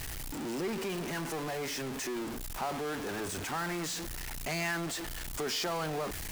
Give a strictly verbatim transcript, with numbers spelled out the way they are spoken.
leaking information to Hubbard and his attorneys, and for showing what